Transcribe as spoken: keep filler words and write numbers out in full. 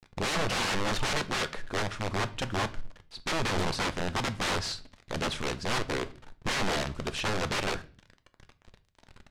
One guy was hard at work, going from group to group, spending himself in good advice, and as for example, no man could have shown a better.